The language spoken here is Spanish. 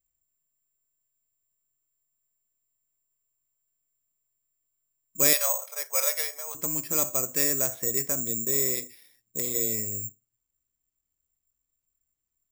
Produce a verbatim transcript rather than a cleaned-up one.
Bueno, recuerda que a mí me gusta mucho la parte de las series también de, eh,